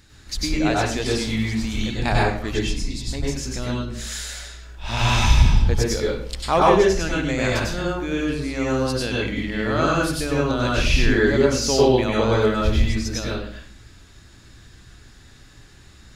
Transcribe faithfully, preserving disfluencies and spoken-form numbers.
Speed, I suggest you use the impact efficiencies. Makes this gun... it's good. How good is this gun, you may ask? How good is the L S W here? I'm still not sure. You haven't sold me on whether or not you use this gun.